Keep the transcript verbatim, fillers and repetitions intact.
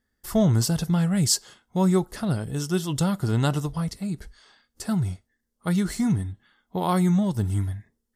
form is that of my race, while your colour is a little darker than that of the white ape. Tell me, are you human, or are you more than human?"